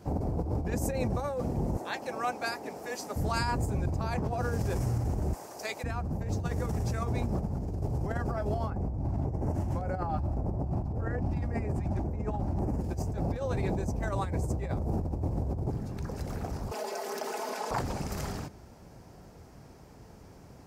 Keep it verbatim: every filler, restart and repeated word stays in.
this same boat, I can run back and fish the flats and the tidewaters and take it out and fish Lake Okeechobee wherever I want. But uh, pretty amazing to feel the stability of this Carolina skiff.